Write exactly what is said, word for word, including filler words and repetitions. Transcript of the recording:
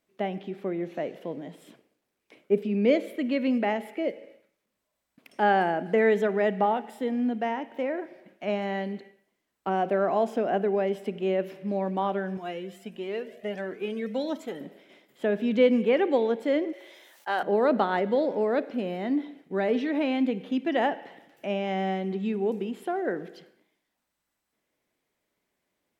thank you for your faithfulness. If you miss the giving basket, uh, there is a red box in the back there, and uh, there are also other ways to give, more modern ways to give that are in your bulletin. So if you didn't get a bulletin uh, or a Bible or a pen, raise your hand and keep it up, and you will be served.